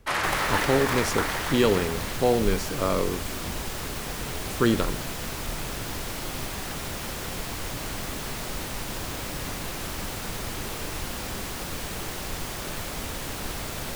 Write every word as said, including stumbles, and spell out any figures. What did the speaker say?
a wholeness of healing, wholeness of freedom.